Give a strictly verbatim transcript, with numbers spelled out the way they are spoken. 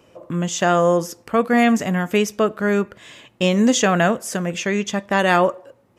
Michelle's programs and her Facebook group in the show notes. So make sure you check that out.